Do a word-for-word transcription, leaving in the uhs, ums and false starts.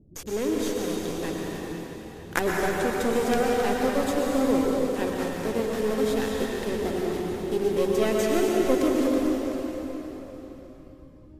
ছিলেন শরৎকানা। আর বছর চলে যাওয়ার এত বছর পরও তার ভক্তদের ভালোবাসা একটু কম। তিনি বেঁচে আছেন প্রতিদিন।